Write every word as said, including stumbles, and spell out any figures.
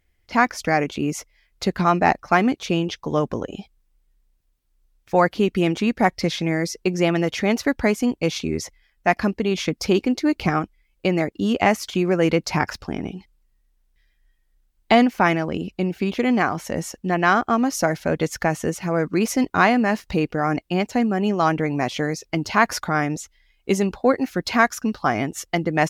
tax strategies to combat climate change globally. Four K P M G practitioners examine the transfer pricing issues that companies should take into account in their E S G-related tax planning. And finally, in featured analysis, Nana Amasarfo discusses how a recent I M F paper on anti-money laundering measures and tax crimes is important for tax compliance and domestic